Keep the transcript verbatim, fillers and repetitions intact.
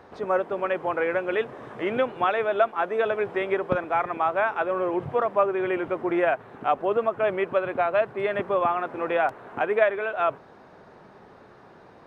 மருத்துவமனை போன்ற இடங்களில் இன்னும் மழை வெள்ளம் அதிக அளவில் தேங்கியிருப்பதன் காரணமாக அதனுடைய உட்புற பகுதிகளில் இருக்கக்கூடிய பொதுமக்களை மீட்பதற்காக தீயணைப்பு வாகனத்தினுடைய அதிகாரிகள்